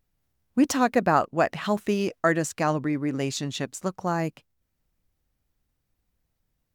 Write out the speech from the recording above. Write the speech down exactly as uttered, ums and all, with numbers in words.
We talk about what healthy artist-gallery relationships look like,